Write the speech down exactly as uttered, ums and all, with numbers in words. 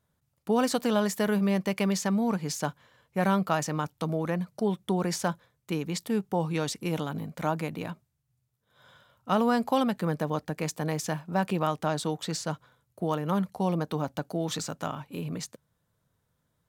Puolisotilaallisten ryhmien tekemissä murhissa ja rankaisemattomuuden kulttuurissa tiivistyy Pohjois-Irlannin tragedia. Alueen kolmekymmentä vuotta kestäneissä väkivaltaisuuksissa kuoli noin kolmetuhattakuusisataa ihmistä.